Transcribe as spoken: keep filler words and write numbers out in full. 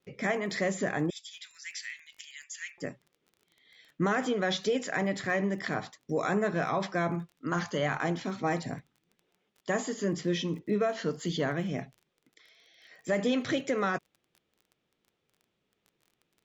kein Interesse an nicht-heterosexuellen Mitgliedern zeigte. Martin war stets eine treibende Kraft. Wo andere aufgaben, machte er einfach weiter. Das ist inzwischen über vierzig Jahre her. Seitdem prägte Martin